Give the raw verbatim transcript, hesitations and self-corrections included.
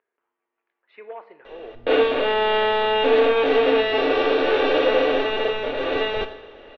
She was in home.